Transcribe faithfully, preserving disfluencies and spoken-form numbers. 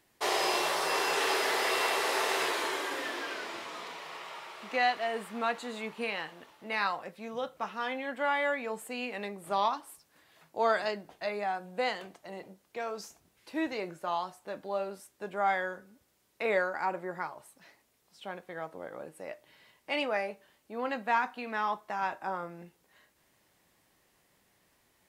Get as much as you can. Now, if you look behind your dryer, you'll see an exhaust or a, a uh, vent, and it goes to the exhaust that blows the dryer air out of your house. I was trying to figure out the right way to say it. Anyway, you want to vacuum out that um,